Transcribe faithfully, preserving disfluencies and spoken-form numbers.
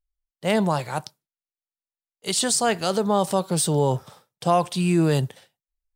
damn, like, I, it's just like other motherfuckers will talk to you and